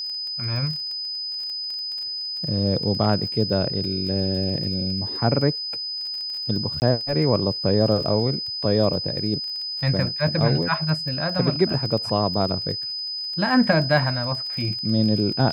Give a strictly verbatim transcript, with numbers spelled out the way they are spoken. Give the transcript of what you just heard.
تمام. آه، وبعد كده ال- المحرك البخاري ولا الطيارة الأول؟ الطيارة تقريبا انت بترتب من الأول. الاحدث أنت للاقدم ولا بتجيب لي الأقدم؟ حاجات صعبة على فكرة. لا انت قدها، انا واثق فيك. من الأ...